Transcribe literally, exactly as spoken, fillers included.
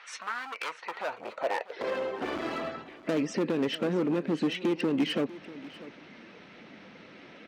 ریسمان افتتاح می‌کند. رئیس دانشگاه علوم پزشکی جندیشاب